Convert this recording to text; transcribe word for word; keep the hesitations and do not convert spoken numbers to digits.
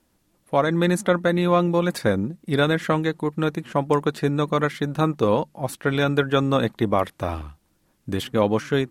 Foreign minister Penney Wang বলেছেন, ইরানের সঙ্গে কূটনৈতিক সম্পর্ক ছিন্ন করার সিদ্ধান্ত অস্ট্রেলিয়ানদের জন্য একটি বার্তা। দেশকে অবশ্যই